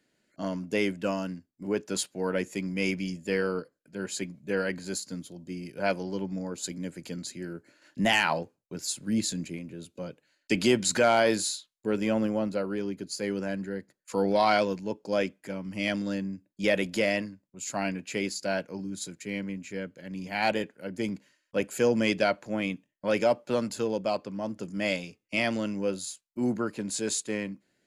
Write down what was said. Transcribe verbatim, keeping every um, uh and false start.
um, they've done with the sport, I think maybe their their sig- their existence will be have a little more significance here now with recent changes. But the Gibbs guys were the only ones that really could stay with Hendrick. For a while, it looked like um, Hamlin, yet again, was trying to chase that elusive championship, and he had it. I think, like Phil made that point, like up until about the month of May, Hamlin was uber consistent,